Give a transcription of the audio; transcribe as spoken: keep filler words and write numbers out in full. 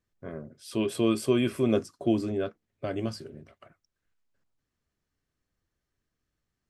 うん、そう、そう、そういうふうな構図にな、なりますよね。だから。